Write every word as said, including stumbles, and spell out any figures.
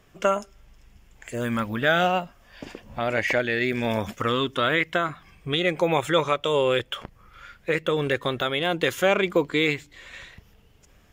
Quedó inmaculada. Ahora ya le dimos producto a esta. Miren cómo afloja todo esto. Esto es un descontaminante férrico que es